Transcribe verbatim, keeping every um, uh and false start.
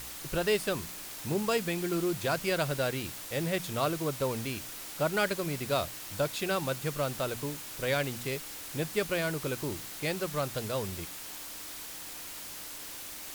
ఈ ప్రదేశం ముంబై బెంగళూరు జాతీయ రహదారి ఎన్హెచ్ నాలుగు వద్ద ఉండి కర్ణాటక మీదుగా దక్షిణ, మధ్య ప్రాంతాలకు ప్రయాణించే నిత్య ప్రయాణికులకు కేంద్ర ప్రాంతంగా ఉంది.